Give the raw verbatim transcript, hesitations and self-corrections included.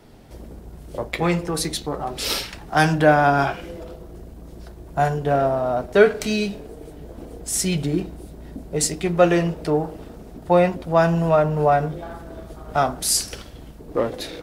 Okay. zero point two six four amps. And uh, and uh, thirty C D is equivalent to zero point one one one amps. Right.